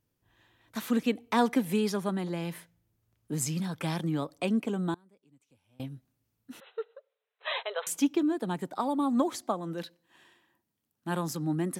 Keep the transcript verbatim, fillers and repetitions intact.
Dat voel ik in elke vezel van mijn lijf. We zien elkaar nu al enkele maanden in het geheim. En dat stiekem, dat maakt het allemaal nog spannender. Maar onze momenten